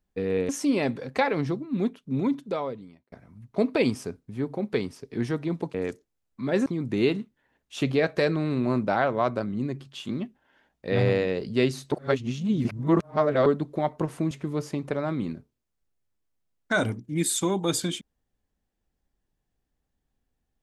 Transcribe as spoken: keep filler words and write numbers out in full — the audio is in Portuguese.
É, assim, é, cara, é um jogo muito, muito daorinha, cara. Compensa, viu? Compensa. Eu joguei um pouquinho, é, mais assim, dele. Cheguei até num andar lá da mina que tinha. Aham. É, e a história de de acordo com a profundidade que você entra na mina. Cara, me soa bastante